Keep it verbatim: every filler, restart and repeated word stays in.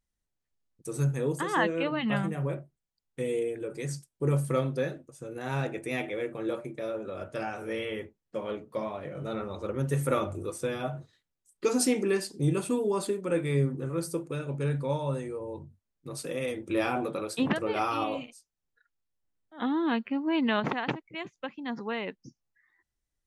Entonces me gusta Ah, qué hacer bueno. páginas web, eh, lo que es puro frontend, o sea, nada que tenga que ver con lógica de lo de atrás de todo el código. No, no, no, solamente frontend, o sea, cosas simples. Y lo subo así para que el resto pueda copiar el código, no sé, emplearlo tal vez en ¿Y otro dónde? lado. Y... Ah, qué bueno. O sea, haces, creas páginas web.